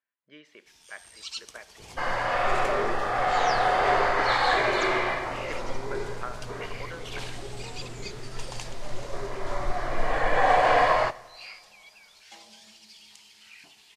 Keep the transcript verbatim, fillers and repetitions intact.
ยี่สิบ แปดสิบหรือแปดสิบ